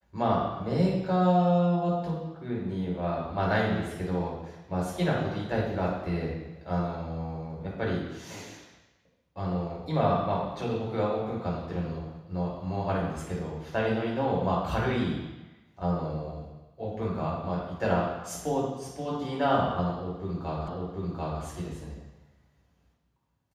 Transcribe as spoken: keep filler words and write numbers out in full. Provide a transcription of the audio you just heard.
まあ、メーカーは特には、ま、ないんですけど、ま、好きなボディタイプがあって、あの、やっぱりあの、今、ま、ちょうど僕がオープンカー乗ってるののもあるんですけど、ふたり乗りの、ま、軽い、あの、オープンカー、ま、言ったらスポスポーティーな、あの、オープンカーがオープンカーが好きですね。